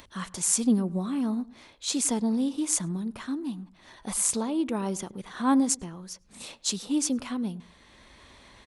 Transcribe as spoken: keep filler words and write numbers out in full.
After sitting a while, she suddenly hears someone coming. A sleigh drives up with harness bells. She hears him coming.